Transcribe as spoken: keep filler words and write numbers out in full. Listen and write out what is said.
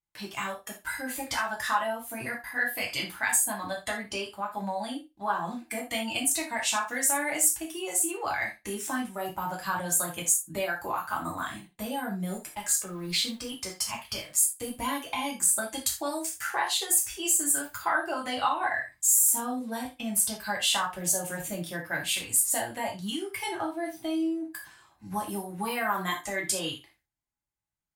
Pick out the perfect avocado for your perfect impress them on the third date guacamole? Well, good thing Instacart shoppers are as picky as you are. They find ripe avocados like it's their guac on the line. They are milk expiration date detectives. They bag eggs like the twelve precious pieces of cargo they are. So let Instacart shoppers overthink your groceries so that you can overthink what you'll wear on that third date.